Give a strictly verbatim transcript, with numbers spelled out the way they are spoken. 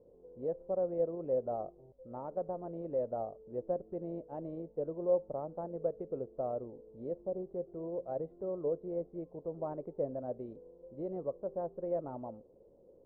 ఈశ్వరవేరు లేదా నాగధమని లేదా విసర్పిని అని తెలుగులో ప్రాంతాన్ని బట్టి పిలుస్తారు. ఈశ్వరి చెట్టు అరిస్టోలోచియేసి కుటుంబానికి చెందినది. దీని వృక్షశాస్త్రీయ నామం